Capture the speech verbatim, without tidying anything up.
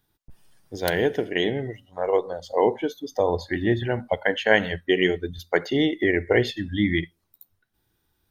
За это время международное сообщество стало свидетелем окончания периода деспотии и репрессий в Ливии.